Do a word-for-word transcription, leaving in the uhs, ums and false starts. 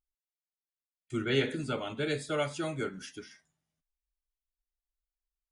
Türbe yakın zamanda restorasyon görmüştür.